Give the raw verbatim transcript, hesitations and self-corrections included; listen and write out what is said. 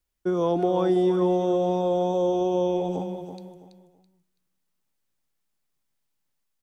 思いを